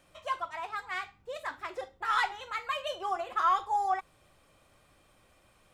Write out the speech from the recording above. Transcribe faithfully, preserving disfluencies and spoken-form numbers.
เกี่ยวกับอะไรทั้งนั้นที่สำคัญคือตอนนี้มันไม่ได้อยู่ในท้องกู